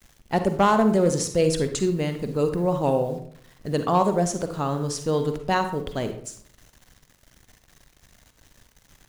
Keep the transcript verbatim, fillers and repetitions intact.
At the bottom there was a space where two men could go through a hole, and then all the rest of the column was filled with baffle plates.